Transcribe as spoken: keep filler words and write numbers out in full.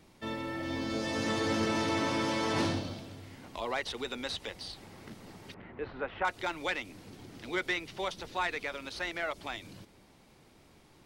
All right, so we're the misfits. This is a shotgun wedding, and we're being forced to fly together in the same airplane.